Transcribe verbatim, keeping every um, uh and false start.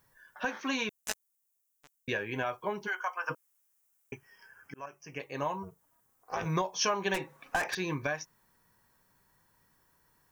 hopefully, you know, I've gone through a couple of the I'd like to get in on. I'm not sure I'm going to actually invest